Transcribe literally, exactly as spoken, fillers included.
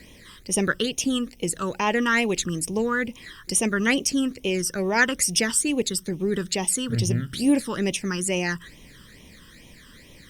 December eighteenth is O Adonai, which means Lord. December nineteenth is O Radix Jesse, which is the root of Jesse, which mm-hmm. is a beautiful image from Isaiah.